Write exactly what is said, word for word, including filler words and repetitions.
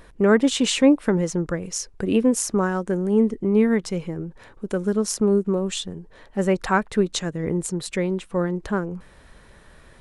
Nor did she shrink from his embrace, but even smiled and leaned nearer to him with a little smooth motion, as they talked to each other in some strange foreign tongue.